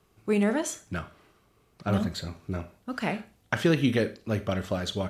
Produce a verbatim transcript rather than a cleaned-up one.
Were you nervous? No. I don't no? think so. No. Okay. I feel like you get like butterflies walking